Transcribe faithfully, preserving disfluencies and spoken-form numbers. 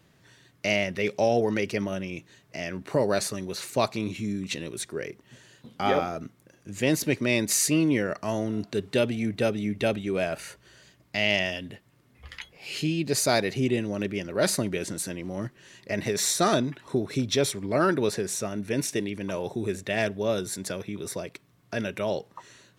and they all were making money, and pro wrestling was fucking huge, and it was great. Yep. Um, Vince McMahon Senior owned the W W F, and he decided he didn't want to be in the wrestling business anymore. And his son, who he just learned was his son, Vince didn't even know who his dad was until he was like an adult,